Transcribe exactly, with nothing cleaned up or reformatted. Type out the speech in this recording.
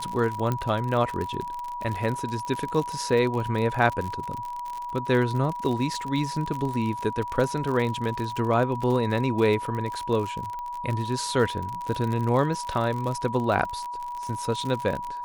were at one time not rigid, and hence it is difficult to say what may have happened to them. But there is not the least reason to believe that their present arrangement is derivable in any way from an explosion, and it is certain that an enormous time must have elapsed since such an event,